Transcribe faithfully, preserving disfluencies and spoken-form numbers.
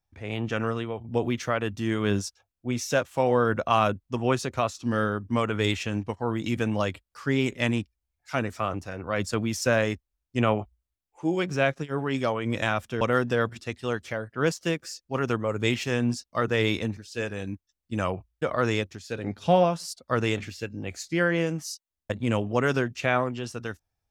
campaign, generally what, what we try to do is we set forward uh, the voice of customer motivation before we even like create any kind of content, right? So we say, you know, who exactly are we going after? What are their particular characteristics? What are their motivations? Are they interested in, you know, are they interested in cost? Are they interested in experience? You know, what are their challenges that they're